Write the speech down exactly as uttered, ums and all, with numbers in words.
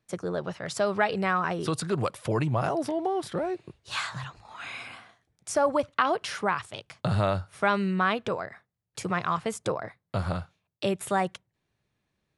basically live with her. So right now I... So it's a good, what, forty miles almost, right? Yeah, a little more. So without traffic uh-huh. from my door to my office door, uh-huh. it's like